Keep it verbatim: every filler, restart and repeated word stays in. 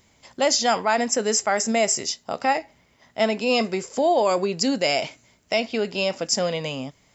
Let's jump right into this first message, okay? And again, before we do that, thank you again for tuning in.